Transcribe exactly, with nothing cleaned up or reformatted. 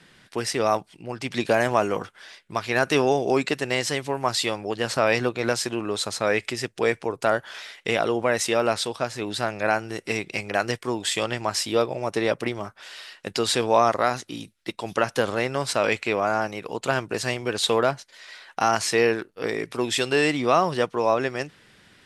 pues se va a multiplicar en valor. Imagínate vos hoy que tenés esa información, vos ya sabés lo que es la celulosa, sabés que se puede exportar, eh, algo parecido a la soja, se usa en grandes, eh, en grandes producciones masivas como materia prima. Entonces vos agarrás y te compras terreno, sabés que van a venir otras empresas inversoras a hacer eh, producción de derivados ya probablemente.